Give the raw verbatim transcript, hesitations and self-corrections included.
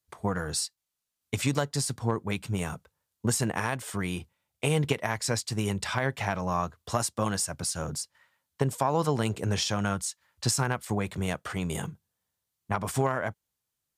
Porters. If you'd like to support Wake Me Up, listen ad-free, and get access to the entire catalog plus bonus episodes, then follow the link in the show notes to sign up for Wake Me Up Premium. Now, before our ep-